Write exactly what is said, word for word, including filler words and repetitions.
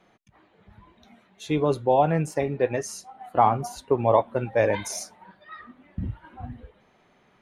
She was born in Saint-Denis, France to Moroccan parents.